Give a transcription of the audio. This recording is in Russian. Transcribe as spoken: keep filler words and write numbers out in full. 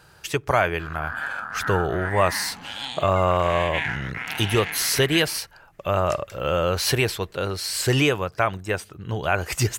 Правильно, что у вас э, идет срез, э, срез вот слева, там, где, ну, где